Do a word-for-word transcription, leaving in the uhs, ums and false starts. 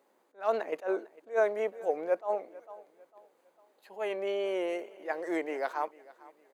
แล้วไหนจะเรื่องที่ผมจะต้องช่วยหนี้อย่างอื่นอีกอะครับ